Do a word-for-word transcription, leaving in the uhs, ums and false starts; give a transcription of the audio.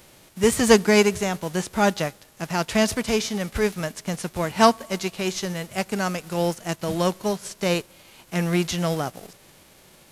This is a great example, this project, of how transportation improvements can support health, education, and economic goals at the local, state, and regional levels.